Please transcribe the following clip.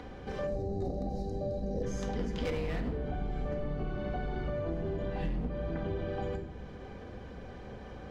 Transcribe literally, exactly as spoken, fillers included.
This is Gideon.